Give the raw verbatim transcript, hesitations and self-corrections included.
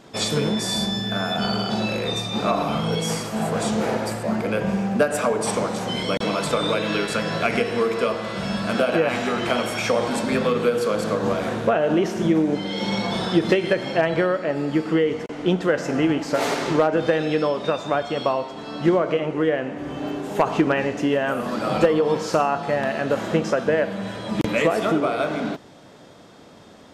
Students, uh, it's, oh, it's frustrating as fuck, and it, that's how it starts for me. Like when I start writing lyrics, I, I get worked up, and that yeah. anger kind of sharpens me a little bit, so I start writing. Well, at least you you take that anger and you create interesting lyrics, rather than, you know, just writing about you are angry and fuck humanity and no, no, they no. all suck and, and the things like that. You hey, try it's not to, about, I mean,